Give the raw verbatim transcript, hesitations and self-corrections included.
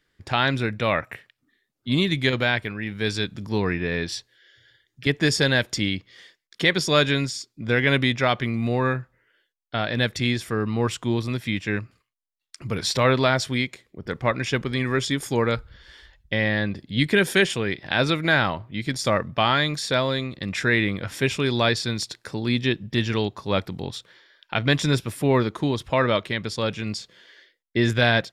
Times are dark. You need to go back and revisit the glory days. Get this N F T. Campus Legends, they're going to be dropping more uh, N F Ts for more schools in the future. But it started last week with their partnership with the University of Florida. And you can officially, as of now, you can start buying, selling, and trading officially licensed collegiate digital collectibles. I've mentioned this before. The coolest part about Campus Legends is that